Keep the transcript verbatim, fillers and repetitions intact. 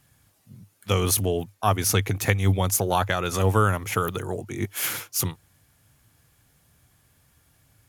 those will obviously continue once the lockout is over, and I'm sure there will be some